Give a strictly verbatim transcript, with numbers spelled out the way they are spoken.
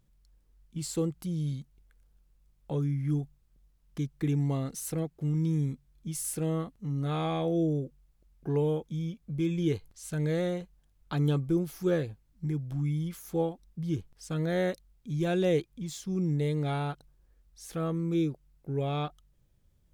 ison ti oyo keklema sran kuni, isran ngao klo ibelie. Sange anyabeufue mebui fo bie. Sange yale isu nenga sran me kloa